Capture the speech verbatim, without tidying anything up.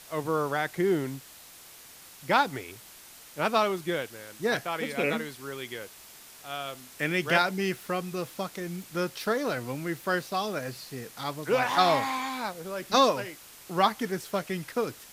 over a raccoon got me. And I thought it was good, man. Yeah, I thought he, I thought he was really good. Um, and it Red- got me from the fucking the trailer when we first saw that shit. I was like, oh, like, oh, like, Rocket is fucking cooked.